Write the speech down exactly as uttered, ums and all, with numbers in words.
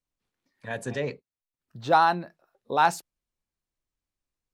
That's a date. John, last